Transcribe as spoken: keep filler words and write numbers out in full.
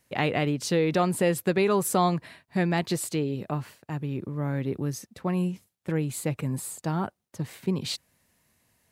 eight eighty-two. Don says the Beatles song Her Majesty off Abbey Road. It was twenty-three seconds start to finish.